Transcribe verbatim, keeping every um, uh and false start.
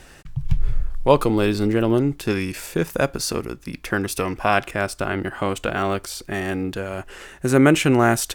Welcome, ladies and gentlemen, to the fifth episode of the Turn to Stone podcast. I'm your host, Alex, and uh, as I mentioned last